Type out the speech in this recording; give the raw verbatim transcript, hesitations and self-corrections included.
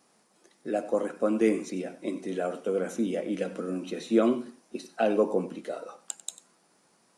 La correspondencia entre la ortografía y la pronunciación es algo complicado.